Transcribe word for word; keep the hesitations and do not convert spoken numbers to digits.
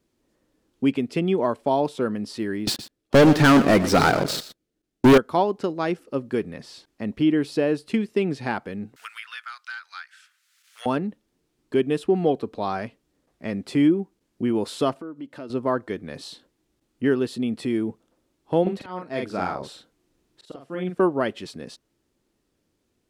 We continue our fall sermon series, Hometown Exiles. We are called to life of goodness, and Peter says two things happen when we live out that life. One, goodness will multiply, and two, we will suffer because of our goodness. You're listening to Hometown Exiles, Suffering for Righteousness.